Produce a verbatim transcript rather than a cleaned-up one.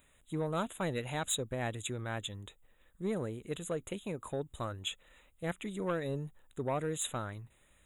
You will not find it half so bad as you imagined. Really, it is like taking a cold plunge. After you are in, the water is fine.